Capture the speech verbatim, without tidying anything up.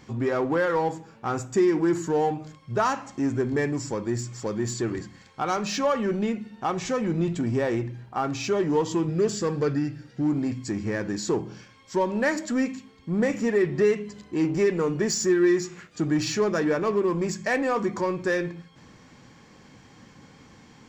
be aware of and stay away from. That is the menu for this for this series, and I'm sure you need I'm sure you need to hear it. I'm sure you also know somebody who needs to hear this. So from next week, make it a date again on this series to be sure that you are not going to miss any of the content